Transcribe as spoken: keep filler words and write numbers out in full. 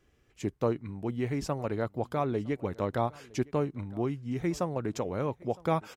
絕對唔會以犧牲我哋嘅國家利益為代價，絕對唔會以犧牲我哋作為一個國家